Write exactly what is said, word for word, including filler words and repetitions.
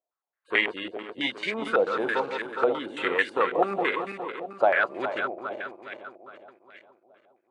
随即以青色持锋和一血色弓箭在湖景